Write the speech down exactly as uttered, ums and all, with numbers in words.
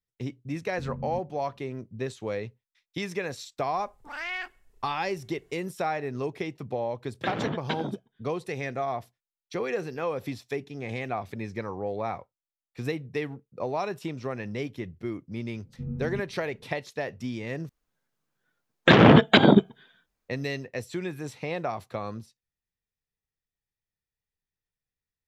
he, these guys are all blocking this way. He's going to stop. Eyes get inside and locate the ball because Patrick Mahomes goes to hand off. Joey doesn't know if he's faking a handoff and he's going to roll out because they they a lot of teams run a naked boot, meaning they're going to try to catch that D in. And then as soon as this handoff comes,